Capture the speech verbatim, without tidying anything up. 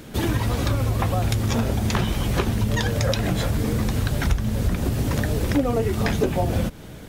You know, like it cost the ball.